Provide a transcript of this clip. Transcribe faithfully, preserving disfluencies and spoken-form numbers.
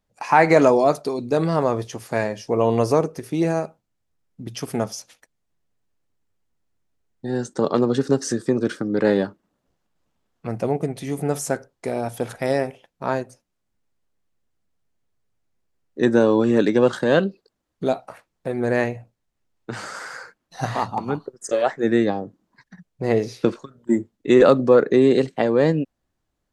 حاجة لو وقفت قدامها ما بتشوفهاش، ولو نظرت فيها بتشوف نفسك. يا اسطى انا بشوف نفسي فين غير في المرايه؟ ما انت ممكن تشوف نفسك آه، في الخيال عادي. ايه ده، وهي الاجابه الخيال؟ لا، المراية. طب ما انت بتسوحني ليه يا عم؟ ماشي. طب خد دي، ايه اكبر ايه إيه الحيوان